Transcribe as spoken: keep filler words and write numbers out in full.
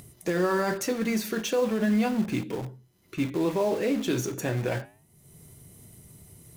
There are activities for children and young people. People of all ages attend activities.